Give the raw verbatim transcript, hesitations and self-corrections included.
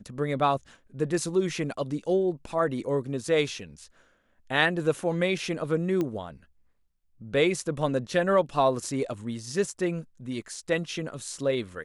to bring about the dissolution of the old party organizations and the formation of a new one, based upon the general policy of resisting the extension of slavery.